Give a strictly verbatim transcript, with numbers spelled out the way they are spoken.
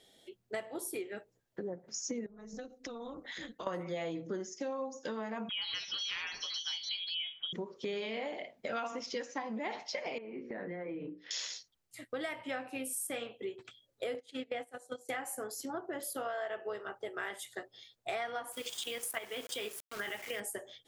Não é possível. Não é possível, mas eu tô. Olha aí, por isso que eu, eu era. Porque eu assistia Cyberchase, olha aí. Mulher, pior que sempre. Eu tive essa associação. Se uma pessoa era boa em matemática, ela assistia Cyberchase quando era criança.